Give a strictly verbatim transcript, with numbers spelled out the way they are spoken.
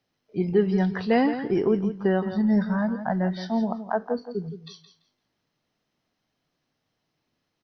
Il devient clerc et auditeur général à la Chambre apostolique.